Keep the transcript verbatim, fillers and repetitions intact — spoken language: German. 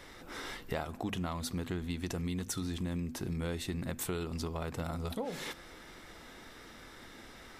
ja, gute Nahrungsmittel wie Vitamine zu sich nimmt, Möhrchen, Äpfel und so weiter. Also oh.